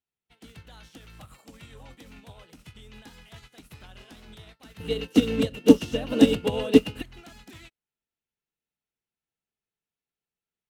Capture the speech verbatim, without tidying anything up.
Верьте, нет душевной боли.